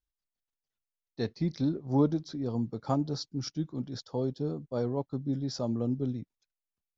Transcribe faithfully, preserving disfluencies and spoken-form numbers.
Der Titel wurde zu ihrem bekanntesten Stück und ist heute bei Rockabilly-Sammlern beliebt.